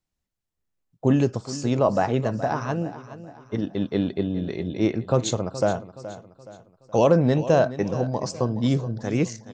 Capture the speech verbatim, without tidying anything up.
كل تفصيله، بعيدا بقى عن ال ال ال ال ال ايه الكالتشر نفسها. حوار ان انت ان هم اصلا ليهم تاريخ،